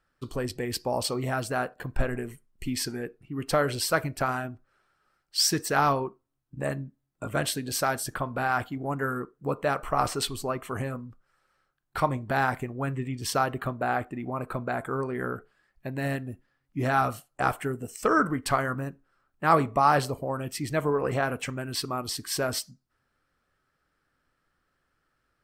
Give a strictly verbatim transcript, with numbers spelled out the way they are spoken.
plays baseball, so he has that competitive piece of it. He retires a second time, sits out, then eventually decides to come back. You wonder what that process was like for him coming back, and when did he decide to come back? Did he want to come back earlier? And then you have, after the third retirement, now he buys the Hornets. He's never really had a tremendous amount of success